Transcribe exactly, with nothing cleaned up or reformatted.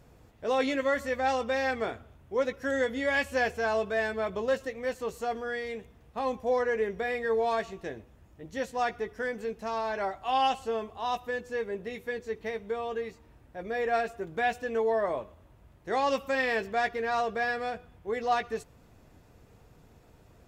Hello, University of Alabama. We're the crew of U S S Alabama, a ballistic missile submarine home ported in Bangor, Washington. And just like the Crimson Tide, our awesome offensive and defensive capabilities have made us the best in the world. To all the fans back in Alabama, we'd like to